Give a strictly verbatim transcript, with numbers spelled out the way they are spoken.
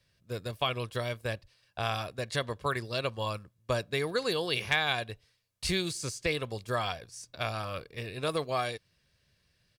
the, the final drive that uh, that Jumbo Purdy led them on, but they really only had two sustainable drives. Uh, and, and otherwise,